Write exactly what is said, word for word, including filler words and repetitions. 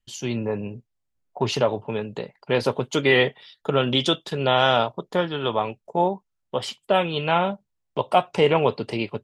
수 있는 곳이라고 보면 돼. 그래서 그쪽에 그런 리조트나 호텔들도 많고, 뭐 식당이나 뭐 카페 이런 것도 되게 그-